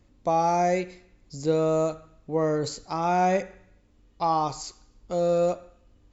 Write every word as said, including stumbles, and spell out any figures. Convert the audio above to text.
by the words I ask a